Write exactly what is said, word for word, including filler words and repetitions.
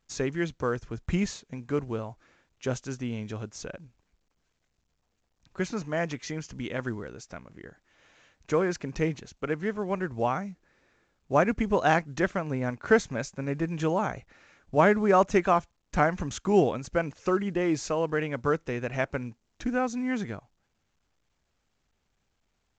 Savior's birth with peace and goodwill, just as the angel had said. Christmas magic seems to be everywhere this time of year. Joy is contagious, but have you ever wondered why? Why do people act differently on Christmas than they did in July? Why do we all take off time from school and spend thirty days celebrating a birthday that happened two thousand years ago?